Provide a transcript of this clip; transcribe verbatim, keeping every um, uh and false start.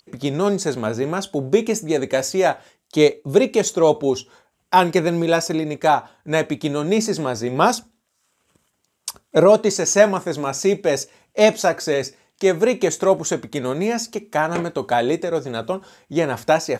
επικοινώνησες μαζί μας, που μπήκες στη διαδικασία και βρήκες τρόπους, αν και δεν μιλάς ελληνικά, να επικοινωνήσεις μαζί μας. Ρώτησες, έμαθες, μας είπες, έψαξες και βρήκες τρόπους επικοινωνίας και κάναμε το καλύτερο δυνατόν για να φτάσει